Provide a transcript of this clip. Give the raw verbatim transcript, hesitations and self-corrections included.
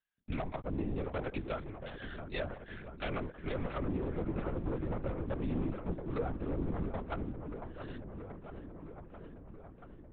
menampakkan dirinya kepada kita, ya, karena memang harus tapi ini